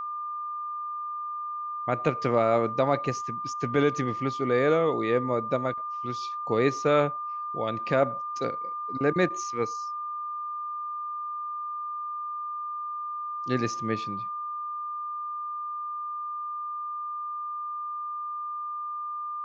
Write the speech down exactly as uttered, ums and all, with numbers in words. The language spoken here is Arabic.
ما انت بتبقى قدامك استابيليتي بفلوس قليلة، ويا اما قدامك فلوس كويسة وانكابت ليميتس بس. ايه الاستيميشن دي؟